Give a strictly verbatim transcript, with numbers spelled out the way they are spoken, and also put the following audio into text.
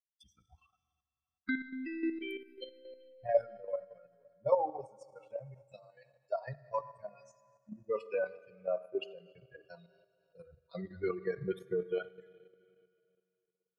Hallo, hallo, es ist Übersternchen dein Podcast über Sternkinder, für Sterncheneltern, äh, Angehörige, Mitwirte,